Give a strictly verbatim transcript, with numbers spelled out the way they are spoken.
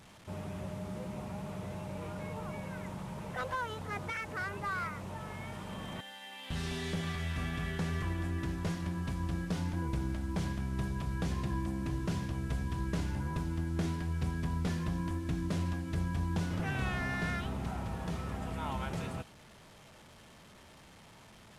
看到一颗大长的。